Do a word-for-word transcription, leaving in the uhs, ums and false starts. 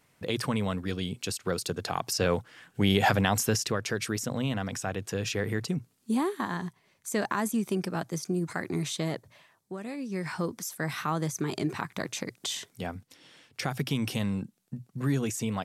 the A twenty-one really just rose to the top. So we have announced this to our church recently, and I'm excited to share it here too. Yeah. So as you think about this new partnership, what are your hopes for how this might impact our church? Yeah. Trafficking can really seem like